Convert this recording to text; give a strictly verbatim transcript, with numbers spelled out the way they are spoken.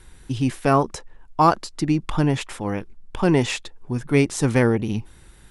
he felt, ought to be punished for it, punished with great severity.